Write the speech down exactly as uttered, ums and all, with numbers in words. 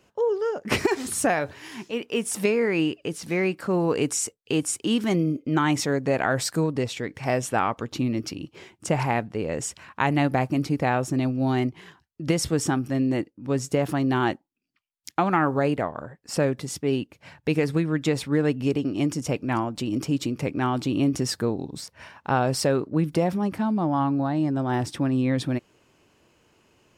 oh, look. So it, it's very, it's very cool. It's, it's even nicer that our school district has the opportunity to have this. I know back in two thousand one, this was something that was definitely not on our radar, so to speak, because we were just really getting into technology and teaching technology into schools. Uh, so we've definitely come a long way in the last twenty years when it